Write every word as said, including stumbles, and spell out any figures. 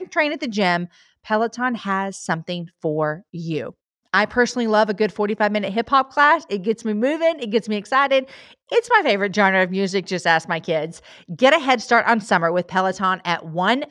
train at the gym, Peloton has something for you. I personally love a good forty-five minute hip hop class. It gets me moving. It gets me excited. It's my favorite genre of music. Just ask my kids. Get a head start on summer with Peloton at one